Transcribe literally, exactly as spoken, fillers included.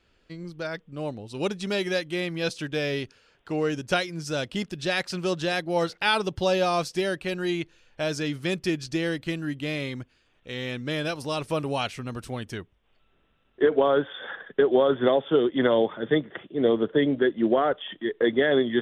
Things back to normal. So what did you make of that game yesterday, Corey? The Titans uh, keep the Jacksonville Jaguars out of the playoffs. Derrick Henry has a vintage Derrick Henry game, and, man, that was a lot of fun to watch for number twenty-two. It was. It was. And also, you know, I think, you know, the thing that you watch, again, and you